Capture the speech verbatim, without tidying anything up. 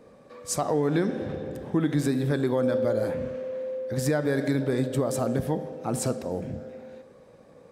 ሳኦልም ሁሉ ጊዜ ይፈልገው ነበር እግዚአብሔር ግን በእጁ አሳልፎ አልሰጠውም